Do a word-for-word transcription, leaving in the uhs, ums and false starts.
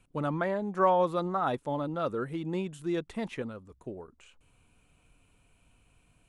When a man draws a knife on another, he needs the attention of the courts.